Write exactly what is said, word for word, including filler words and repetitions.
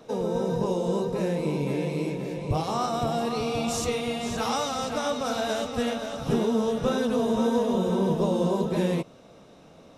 हो गई बारिश रागमत रूबरू हो गई।